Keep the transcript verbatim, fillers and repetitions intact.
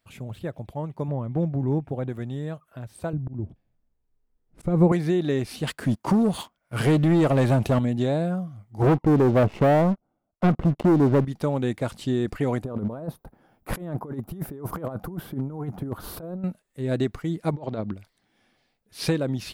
Cherchons aussi à comprendre comment un bon boulot pourrait devenir un sale boulot. Favoriser les circuits courts, réduire les intermédiaires, grouper les achats, impliquer les habitants des quartiers prioritaires de Brest, créer un collectif et offrir à tous une nourriture saine et à des prix abordables. C'est la mission.